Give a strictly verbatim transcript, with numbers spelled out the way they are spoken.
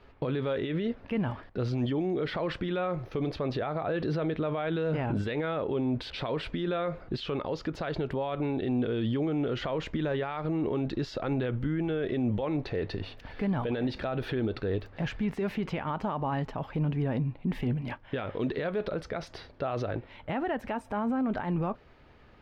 Oliver Ewy? Genau. Das ist ein junger Schauspieler, fünfundzwanzig Jahre alt ist er mittlerweile, ja. Sänger und Schauspieler, ist schon ausgezeichnet worden in äh, jungen Schauspielerjahren und ist an der Bühne in Bonn tätig. Genau. Wenn er nicht gerade Filme dreht. Er spielt sehr viel Theater, aber halt auch hin und wieder in, in Filmen, ja. Ja, und er wird als Gast da sein. Er wird als Gast da sein und einen Workshop